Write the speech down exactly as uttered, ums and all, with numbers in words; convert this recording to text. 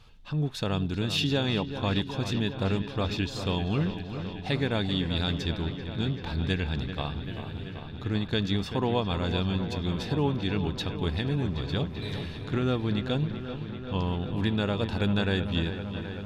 한국 사람들은 시장의 역할이 커짐에 따른 불확실성을 해결하기 위한 제도는 반대를 하니까, 그러니까 지금 서로가 말하자면 지금 새로운 길을 못 찾고 헤매는 거죠. 그러다 보니까 어, 우리나라가 다른 나라에 비해